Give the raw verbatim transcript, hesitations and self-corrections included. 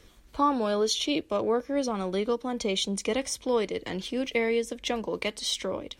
Palm oil is cheap, but workers on illegal plantations get exploited and huge areas of jungle get destroyed.